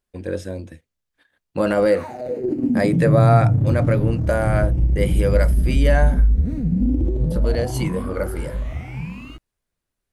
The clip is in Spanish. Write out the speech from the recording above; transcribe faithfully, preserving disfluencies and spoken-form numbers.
Interesante. Bueno, a ver, ahí te va una pregunta de geografía. ¿Se podría decir de geografía?